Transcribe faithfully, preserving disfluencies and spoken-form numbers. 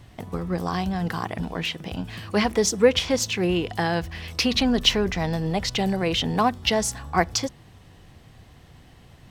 We're relying on God and worshiping. We have this rich history of teaching the children and the next generation, not just artistic